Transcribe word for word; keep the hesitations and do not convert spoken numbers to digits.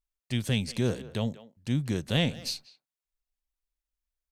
do things good. Don't do good things.